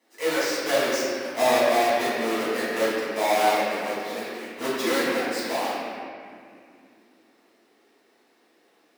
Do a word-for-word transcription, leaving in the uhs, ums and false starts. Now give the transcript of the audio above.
in a space of active movement and break the ball out of the motion, we're doing that spot.